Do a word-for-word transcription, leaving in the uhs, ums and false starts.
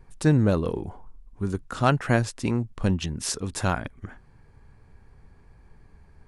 and mellow with the contrasting pungence of time.